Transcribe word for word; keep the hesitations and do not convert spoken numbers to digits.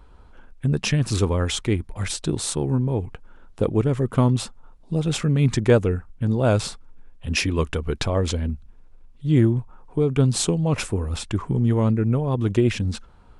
And the chances of our escape are still so remote that whatever comes, let us remain together unless," and she looked up at Tarzan, "you, who have done so much for us, to whom you are under no obligations,